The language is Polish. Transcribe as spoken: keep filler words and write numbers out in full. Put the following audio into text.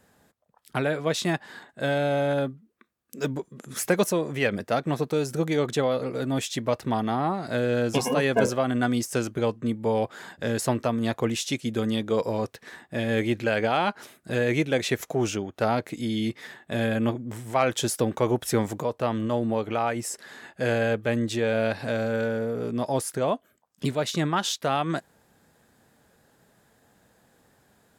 Ale właśnie e, z tego, co wiemy, tak, no to to jest drugi rok działalności Batmana. E, zostaje wezwany na miejsce zbrodni, bo e, są tam niejako liściki do niego od e, Riddlera. E, Riddler się wkurzył, tak, i e, no, walczy z tą korupcją w Gotham. No more lies. E, będzie e, no, ostro. I właśnie masz tam